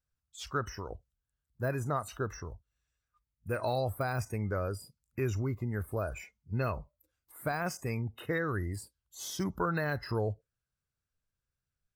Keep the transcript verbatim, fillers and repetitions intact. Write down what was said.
scriptural. That is not scriptural. That all fasting does is weaken your flesh. No. Fasting carries supernatural